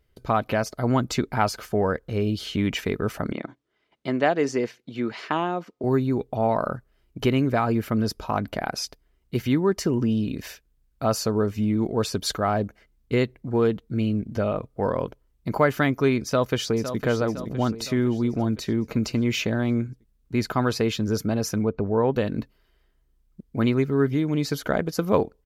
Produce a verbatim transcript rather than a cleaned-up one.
podcast, I want to ask for a huge favor from you. And that is, if you have or you are getting value from this podcast, if you were to leave us a review or subscribe, it would mean the world. And quite frankly, selfishly, it's selfishly, because I selfishly, want to, we want to continue sharing these conversations, this medicine with the world. And when you leave a review, when you subscribe, it's a vote.